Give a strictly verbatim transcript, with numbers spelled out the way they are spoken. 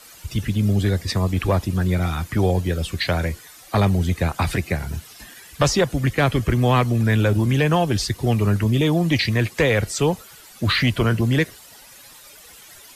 tipi di musica che siamo abituati in maniera più ovvia ad associare alla musica africana. Bassi ha pubblicato il primo album nel duemilanove, il secondo nel duemilaundici, nel terzo, uscito nel duemila